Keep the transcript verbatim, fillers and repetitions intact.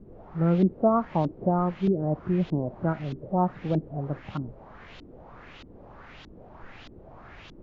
Marissa Hotel V I P Hotel and Crossway Elephant